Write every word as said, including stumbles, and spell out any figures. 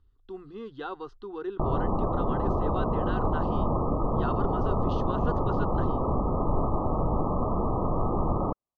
तुम्ही या वस्तूवरील वॉरंटीप्रमाणे सेवा देणार नाही यावर माझा विश्वासच बसत नाही.